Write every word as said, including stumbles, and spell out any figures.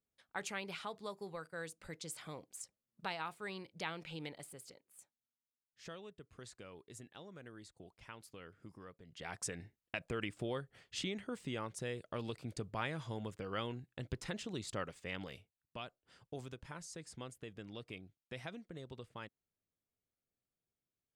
are trying to help local workers purchase homes by offering down payment assistance. Charlotte DePrisco is an elementary school counselor who grew up in Jackson. At thirty-four, she and her fiancé are looking to buy a home of their own and potentially start a family. But over the past six months they've been looking, they haven't been able to find